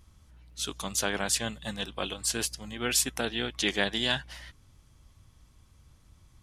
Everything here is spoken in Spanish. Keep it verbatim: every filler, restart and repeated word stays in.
Su consagración en el baloncesto universitario llegaría